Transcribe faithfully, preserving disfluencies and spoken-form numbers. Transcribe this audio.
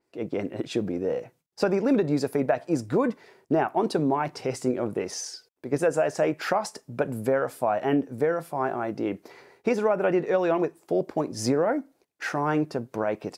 again, it should be there. So the limited user feedback is good. Now, onto my testing of this, because as I say, trust but verify, and verify I did. Here's a ride that I did early on with four point oh, trying to break it.